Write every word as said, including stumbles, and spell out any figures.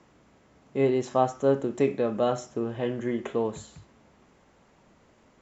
it is faster to take the bus to Hendry Close